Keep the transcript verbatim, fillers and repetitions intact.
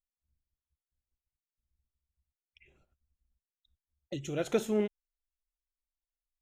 El churrasco es un,